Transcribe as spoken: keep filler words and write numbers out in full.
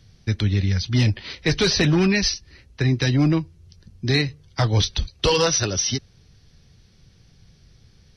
de Tullerías. Bien, esto es el lunes treinta y uno de agosto. Todas a las siete.